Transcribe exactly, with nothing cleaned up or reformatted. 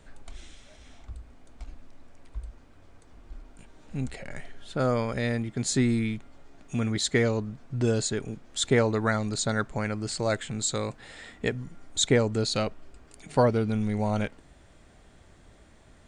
Okay, so, and you can see when we scaled this, it scaled around the center point of the selection, so it scaled this up farther than we want it.